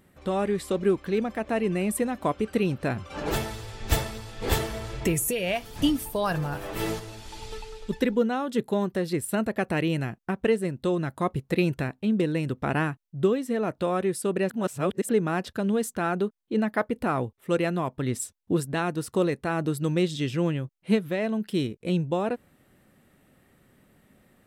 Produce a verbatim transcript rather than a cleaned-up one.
Tórios sobre o clima catarinense na COP trinta. T C E informa. O Tribunal de Contas de Santa Catarina apresentou na COP trinta, em Belém do Pará, dois relatórios sobre a mudança climática no estado e na capital, Florianópolis. Os dados coletados no mês de junho revelam que, embora